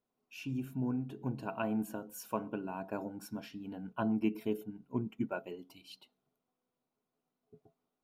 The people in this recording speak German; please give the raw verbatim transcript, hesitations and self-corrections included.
Schiefmund unter Einsatz von Belagerungsmaschinen angegriffen und überwältigt.